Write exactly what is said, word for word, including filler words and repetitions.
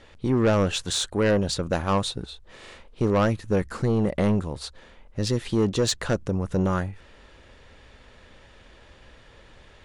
He relished the squareness of the houses. He liked their clean angles, as if he had just cut them with a knife.